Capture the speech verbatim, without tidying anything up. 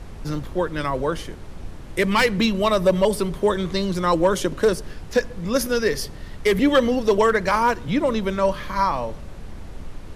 is important in our worship. It might be one of the most important things in our worship, because t- listen to this. If you remove the word of God, you don't even know how